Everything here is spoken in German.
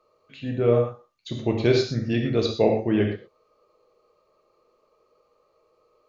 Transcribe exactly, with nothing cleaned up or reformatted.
Mitglieder zu Protesten gegen das Bauprojekt.